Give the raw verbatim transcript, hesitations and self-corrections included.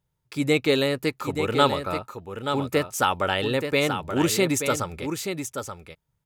कितें केलें तें खबर ना म्हाका, पूण तें चाबडायल्लें पेन बुरशें दिसता सामकें.